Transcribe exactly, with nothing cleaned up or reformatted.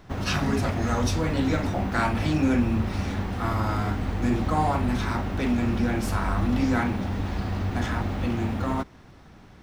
ทางบริษัทของเราช่วยในเรื่องของการให้เงินเงินก้อนนะครับเป็นเงินเดือนสามเดือนนะครับเป็นเงินก้อน